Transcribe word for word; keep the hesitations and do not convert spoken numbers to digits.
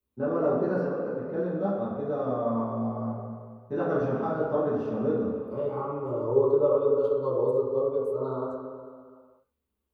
انما لو كده زي ما انت بتتكلم، لا كده كده احنا مش هنحقق التارجت الشهري ده. لا يا عم، هو كده الراجل ده شكله هيبوظ لي التارجت، فانا